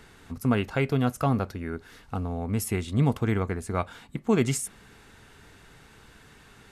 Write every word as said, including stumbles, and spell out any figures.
つまり対等に扱うんだというあのメッセージにも取れるわけですが、一方で実際